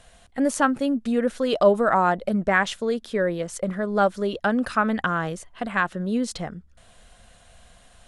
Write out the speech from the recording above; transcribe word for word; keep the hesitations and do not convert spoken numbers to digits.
and the something beautifully overawed and bashfully curious in her lovely, uncommon eyes had half amused him.